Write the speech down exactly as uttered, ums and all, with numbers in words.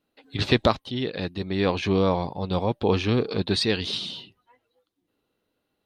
Il fait partie des meilleurs joueurs en Europe aux jeux de série.